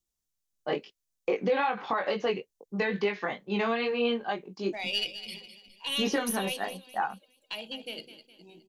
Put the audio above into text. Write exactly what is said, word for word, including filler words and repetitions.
Like, it, they're not a part. It's like they're different. You know what I mean? Like, do, right. do you see what I'm trying to say? Yeah. I think that